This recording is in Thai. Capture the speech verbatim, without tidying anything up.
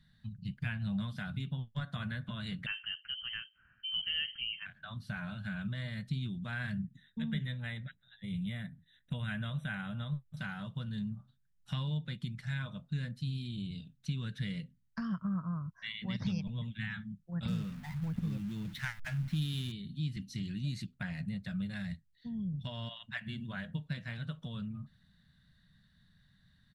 เหตุการณ์ของน้องสาวพี่เพราะว่าตอนนั้นพอเหตุการณ์เกิดขึ้นตัวอย่างต้องไปหาน้องสาวหาแม่ที่อยู่บ้านไม่เป็นยังอืมไงบ้างอะไรอย่างเงี้ยโทรหาน้องสาวน้องสาวคนหนึ่งเขาไปกินข้าวกับเพื่อนที่ที่เวิร์เทรดอ่าอ่าอ่าในในส่วนขวัวเทรดองโรงแรมวัวเออเทรดแต่วัวอยู่เทรดอยู่ชั้นที่ยี่สิบสี่หรือยี่สิบแปดเนี่ยจำไม่ได้อืมพอแผ่นดินไหวพวกใครๆก็ตะโกน